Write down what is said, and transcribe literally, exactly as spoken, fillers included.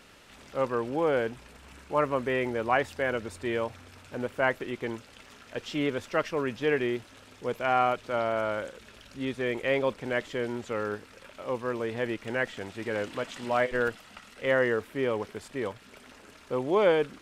over wood, one of them being the lifespan of the steel and the fact that you can achieve a structural rigidity without uh, using angled connections or overly heavy connections. You get a much lighter, airier feel with the steel. The wood